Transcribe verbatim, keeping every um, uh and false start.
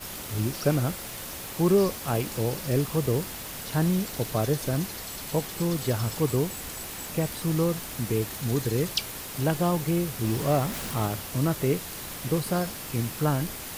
ᱦᱩᱭᱩᱜ ᱠᱟᱱᱟ ᱯᱩᱨᱟᱹ ᱟᱭ ᱳ ᱮᱞ ᱠᱚᱫᱚ ᱪᱷᱟᱹᱱᱤ ᱚᱯᱟᱨᱮᱥᱚᱱ ᱚᱠᱛᱚ ᱡᱟᱦᱟᱸ ᱠᱚᱫᱚ ᱠᱮᱯᱥᱩᱞᱚᱨ ᱵᱮᱰ ᱢᱩᱫᱽᱨᱮ ᱞᱟᱜᱟᱣ ᱜᱮ ᱦᱩᱭᱩᱜᱼᱟ ᱟᱨ ᱚᱱᱟᱛᱮ ᱫᱚᱥᱟᱨ ᱤᱢᱯᱞᱟᱱᱴ